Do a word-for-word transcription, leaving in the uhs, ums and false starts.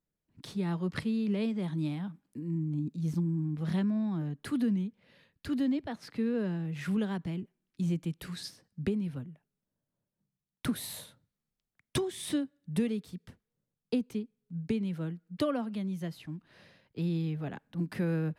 qui a repris l'année dernière. Ils ont vraiment euh, tout donné. Tout donné parce que, euh, je vous le rappelle, ils étaient tous bénévoles. Tous. Tous ceux de l'équipe étaient bénévoles dans l'organisation. Et voilà, donc euh,